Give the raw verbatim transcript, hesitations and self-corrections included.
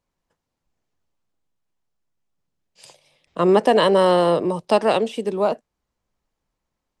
عامة انا مضطرة امشي دلوقتي.